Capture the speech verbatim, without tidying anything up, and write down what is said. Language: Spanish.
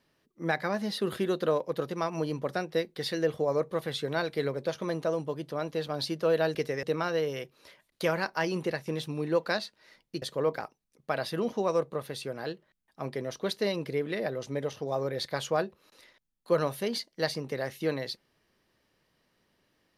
Me acaba de surgir otro, otro tema muy importante, que es el del jugador profesional, que lo que tú has comentado un poquito antes, Vansito, era el que te de tema de que ahora hay interacciones muy locas y que descoloca. Para ser un jugador profesional, aunque nos cueste increíble a los meros jugadores casual, ¿conocéis las interacciones